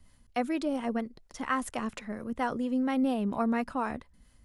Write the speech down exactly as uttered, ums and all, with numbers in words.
Every day I went to ask after her without leaving my name or my card.